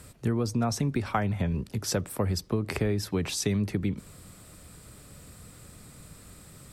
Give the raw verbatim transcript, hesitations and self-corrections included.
There was nothing behind him except for his bookcase, which seemed to be